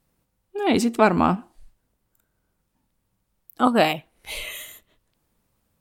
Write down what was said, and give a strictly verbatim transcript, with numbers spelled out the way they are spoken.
No ei sit varmaan. Okei. Okay.